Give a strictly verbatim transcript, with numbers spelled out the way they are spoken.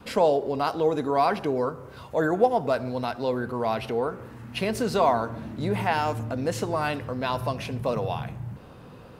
control will not lower the garage door, or your wall button will not lower your garage door, chances are you have a misaligned or malfunctioned photo eye.